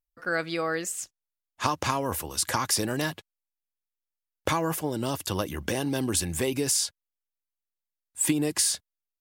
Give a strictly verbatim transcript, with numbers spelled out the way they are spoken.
of yours. How powerful is Cox Internet? Powerful enough to let your band members in Vegas, Phoenix,